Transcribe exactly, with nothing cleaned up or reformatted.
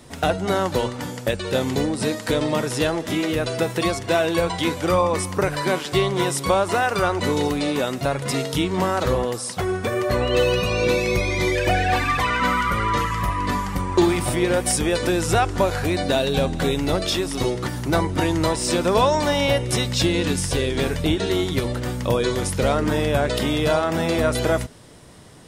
одного. Это музыка морзянки, это треск далеких гроз, прохождение с позаранку и Антарктики мороз. У эфира цвет и запах и далекой ночи звук нам приносят волны эти через север или юг. Ой, вы страны, океаны, остров.